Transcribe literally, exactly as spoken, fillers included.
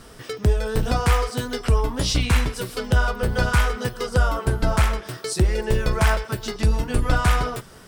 Mirrored halls in the chrome machines, a phenomenon that goes on and on. Saying it right, but you're doing it wrong.